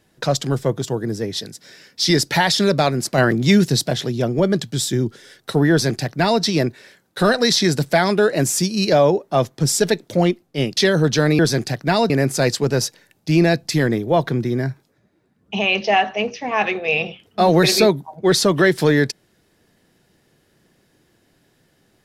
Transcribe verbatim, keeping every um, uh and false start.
customer-focused organizations. She is passionate about inspiring youth, especially young women, to pursue careers in technology, and currently she is the founder and C E O of Pacific Point, Incorporated. Share her journey in technology and insights with us, Dina Tierney. Welcome, Dina. Hey, Jeff. Thanks for having me. Oh, we're so we're so grateful you're. T-